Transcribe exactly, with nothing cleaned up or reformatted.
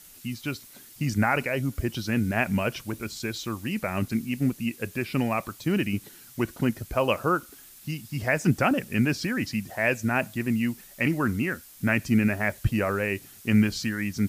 He's just, he's not a guy who pitches in that much with assists or rebounds. And even with the additional opportunity with Clint Capella hurt, he, he hasn't done it in this series. He has not given you anywhere near nineteen and a half P R A in this series. And